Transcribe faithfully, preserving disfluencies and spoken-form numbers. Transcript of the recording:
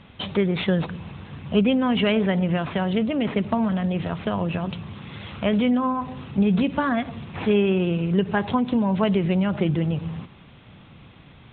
C'était des choses. Il dit non, joyeux anniversaire. J'ai dit mais c'est pas mon anniversaire aujourd'hui. Elle dit non, ne dis pas, hein. C'est le patron qui m'envoie de venir te donner.